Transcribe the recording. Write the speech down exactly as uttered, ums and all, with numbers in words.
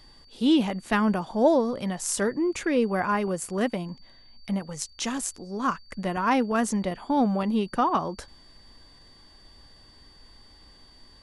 He had found a hole in a certain tree where I was living, and it was just luck that I wasn't at home when he called.